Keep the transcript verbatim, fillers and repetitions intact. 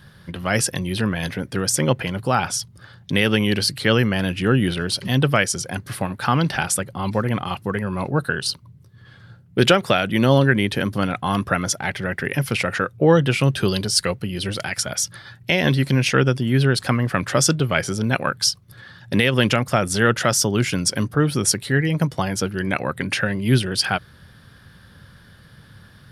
device and user management through a single pane of glass, enabling you to securely manage your users and devices and perform common tasks like onboarding and offboarding remote workers. With Jump Cloud, you no longer need to implement an on-premise Active Directory infrastructure or additional tooling to scope a user's access, and you can ensure that the user is coming from trusted devices and networks. Enabling Jump Cloud's Zero Trust solutions improves the security and compliance of your network, ensuring users have